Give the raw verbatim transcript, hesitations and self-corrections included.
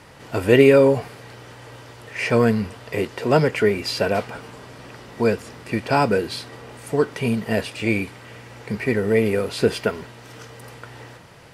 a video showing a telemetry setup with Futaba's fourteen S G computer radio system.